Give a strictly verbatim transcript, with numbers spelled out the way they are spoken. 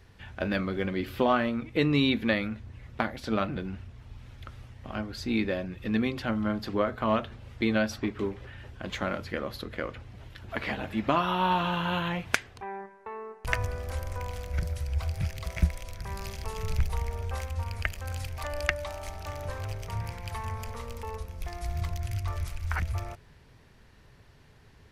and then we're going to be flying in the evening back to London. I will see you then. In the meantime, remember to work hard, be nice to people, and try not to get lost or killed. Okay, I love you, bye!